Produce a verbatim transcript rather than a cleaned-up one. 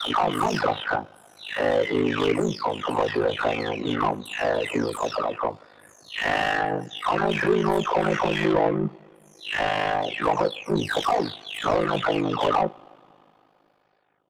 Allmänböcker i Lincoln som var dödsängen innan Tillåtkonferensen. Ja, men Greenwood kommer från U N. Jag har inte koll. Jag har någon penning kollat.